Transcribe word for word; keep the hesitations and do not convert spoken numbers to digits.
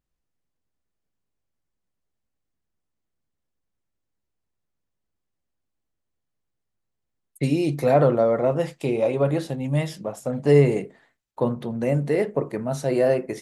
Sí, claro, la verdad es que hay varios animes bastante contundentes porque más allá de que